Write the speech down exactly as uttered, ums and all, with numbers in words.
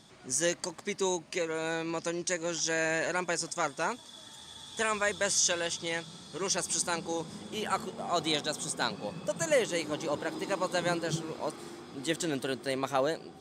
z kokpitu motorniczego, że rampa jest otwarta. Tramwaj bezszeleśnie rusza z przystanku i odjeżdża z przystanku. To tyle, jeżeli chodzi o praktykę. Pozdrawiam też od dziewczyny, które tutaj machały.